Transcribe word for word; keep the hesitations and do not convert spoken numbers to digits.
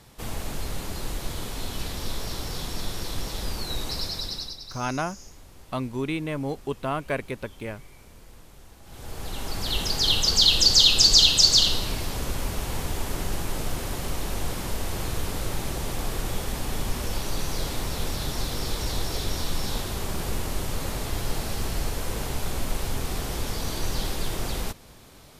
ਖਾਨਾ? ਅੰਗੂਰੀ ਨੇ ਮੂੰਹ ਉਤਾਂਹ ਕਰਕੇ ਤੱਕਿਆ.